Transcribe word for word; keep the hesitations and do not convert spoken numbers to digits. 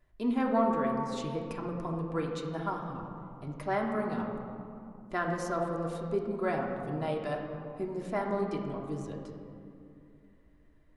In her wanderings, she had come upon the breach in the ha-ha, and clambering up, found herself on the forbidden ground of a neighbour whom the family did not visit.